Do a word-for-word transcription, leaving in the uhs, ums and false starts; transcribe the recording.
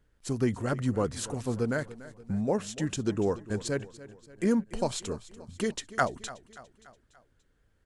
So they grabbed you by the scruff of the neck, marched you to the door, and said, "Impostor, get out."